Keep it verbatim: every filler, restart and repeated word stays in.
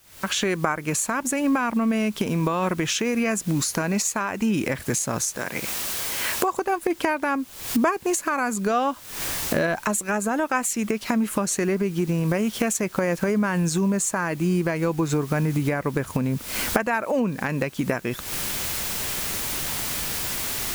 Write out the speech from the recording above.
بخش برگ سبز این برنامه که این بار به شعری از بوستان سعدی اختصاص داره. با خودم فکر کردم بد نیست هر از گاه از غزل و قصیده کمی فاصله بگیریم و یکی از حکایت‌های منظوم سعدی و یا بزرگان دیگر رو بخونیم و در اون اندکی دقیق